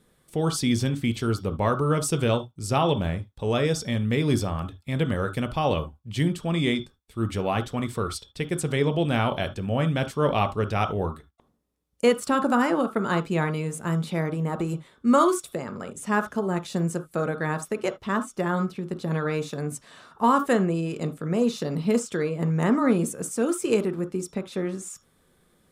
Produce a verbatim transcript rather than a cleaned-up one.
Fourth season features The Barber of Seville, Salome, Pelléas and Melisande, and American Apollo, June twenty-eighth through July twenty-first. Tickets available now at Des Moines Metro Opera dot org. It's Talk of Iowa from I P R News. I'm Charity Nebbe. Most families have collections of photographs that get passed down through the generations. Often the information, history, and memories associated with these pictures